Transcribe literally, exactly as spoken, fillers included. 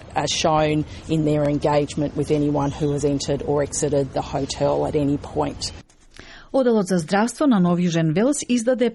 are shown in their engagement with anyone who has entered or exited the hotel at any point. Оделот за здравство на Нов Јужен Велс издаде